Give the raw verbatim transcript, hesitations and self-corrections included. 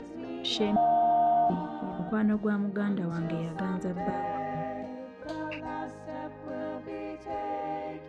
Shemi mukwano gwa muganda wange yaganza bbaawa.